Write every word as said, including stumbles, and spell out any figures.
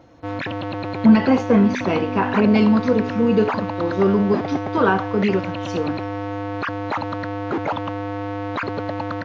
Una testa emisferica rende il motore fluido e corposo lungo tutto l'arco di rotazione.